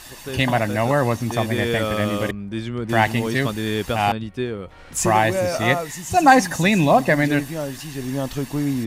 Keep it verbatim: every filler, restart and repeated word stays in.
came out of nowhere. It wasn't something des, I think that anybody um, des humo, tracking des to. Des personnalités, uh, surprised to see it. It's a nice clean look. I mean, there's